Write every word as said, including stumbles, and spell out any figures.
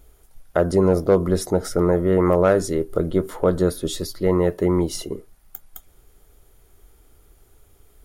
Один из доблестных сыновей Малайзии погиб в ходе осуществления этой миссии.